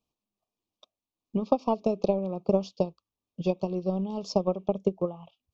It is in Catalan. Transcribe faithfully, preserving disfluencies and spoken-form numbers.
No fa falta treure la crosta, ja que li dóna el sabor particular.